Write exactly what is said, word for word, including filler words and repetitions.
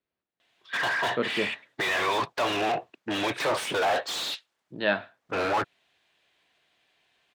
¿Por qué? Mira, me gusta mu mucho Slash. Ya. Muy